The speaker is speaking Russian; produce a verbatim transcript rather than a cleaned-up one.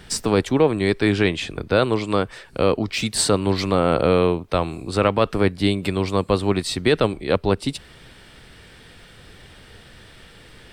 уровню этой женщины, да, нужно э, учиться, нужно э, там зарабатывать деньги, нужно позволить себе там оплатить